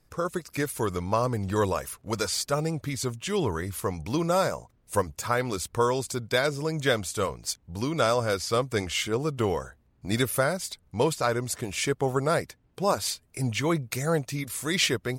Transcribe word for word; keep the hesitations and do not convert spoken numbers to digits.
Perfect gift for the mom in your life with a stunning piece of jewelry from Blue Nile. From timeless pearls to dazzling gemstones, Blue Nile has something she'll adore. Need it fast? Most items can ship overnight. Plus, enjoy guaranteed free shipping